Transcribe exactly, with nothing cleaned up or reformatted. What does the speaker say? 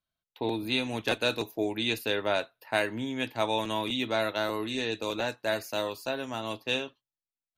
توزیع مجدد و فوری ثروت، ترمیم توانایی برقراری عدالت در سراسر مناطق